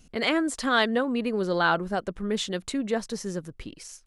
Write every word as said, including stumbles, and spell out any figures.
In Anne's time, no meeting was allowed without the permission of two justices of the peace.